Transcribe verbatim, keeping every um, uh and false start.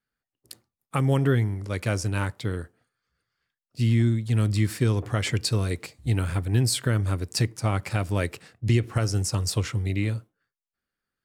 I'm wondering, like, as an actor, do you, you know, do you feel the pressure to, like, you know, have an Instagram, have a TikTok, have like be a presence on social media?